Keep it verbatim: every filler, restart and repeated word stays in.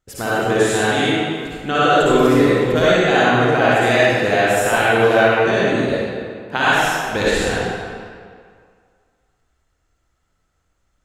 قسمت رو بشنویم نادا توضیح کوتاهی در مورد وضعیتی که از سر گذرونده میده. پس بشنویم.